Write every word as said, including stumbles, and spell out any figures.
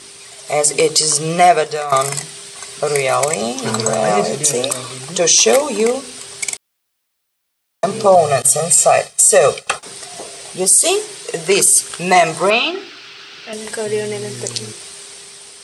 as it is never done really in reality, to show you components inside. So you see this membrane